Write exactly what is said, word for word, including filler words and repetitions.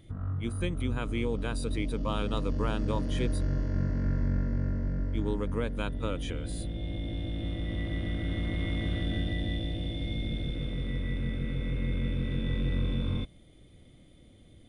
You think you have the audacity to buy another brand of chips? You will regret that purchase.